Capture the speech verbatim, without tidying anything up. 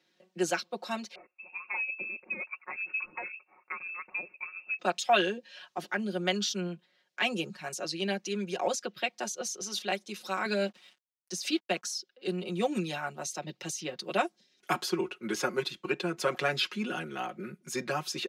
gesagt bekommt, super toll auf andere Menschen eingehen kannst. Also je nachdem, wie ausgeprägt das ist, ist es vielleicht die Frage des Feedbacks in, in jungen Jahren, was damit passiert, oder? Absolut. Und deshalb möchte ich Britta zu einem kleinen Spiel einladen. Sie darf sich